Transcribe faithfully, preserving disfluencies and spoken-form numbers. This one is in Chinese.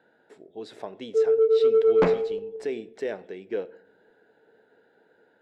或是房地产信托基金这这样的一个